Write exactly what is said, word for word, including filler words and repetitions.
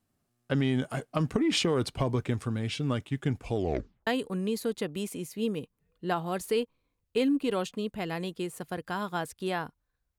I mean, I, I'm pretty sure it's public information, like you can pull up. उन्नीस सौ चौबीस ईस्वी में लाहौर से इल्म की रोशनी फैलाने के सफ़र का आगाज़ किया।